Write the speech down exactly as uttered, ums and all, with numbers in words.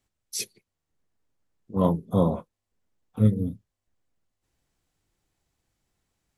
어, 어, 음,